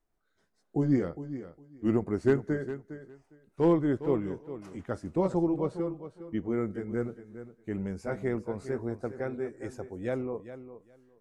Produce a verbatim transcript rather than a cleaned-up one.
Hoy día tuvieron presente todo el directorio y casi toda su agrupación y pudieron entender que el mensaje del Consejo de este alcalde es apoyarlo